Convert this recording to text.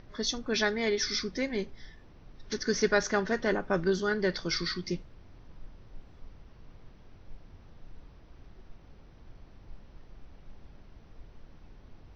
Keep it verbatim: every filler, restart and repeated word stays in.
l'impression que jamais elle est chouchoutée, mais peut-être que c'est parce qu'en fait elle n'a pas besoin d'être chouchoutée.